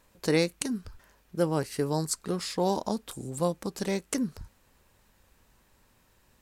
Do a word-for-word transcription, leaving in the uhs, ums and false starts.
treken. Det var ikke vanskelig å se at hun var på treken.